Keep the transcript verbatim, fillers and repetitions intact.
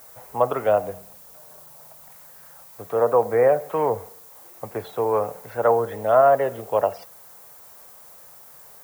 madrugada. doutor Adalberto, uma pessoa extraordinária, de um coração